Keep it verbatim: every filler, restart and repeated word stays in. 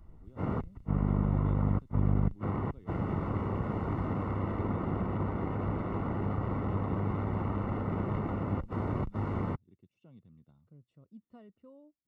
이렇게 추정이 됩니다. 그렇죠. 이탈표